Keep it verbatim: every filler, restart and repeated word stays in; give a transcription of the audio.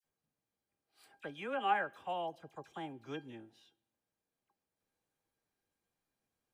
But you and I are called to proclaim good news.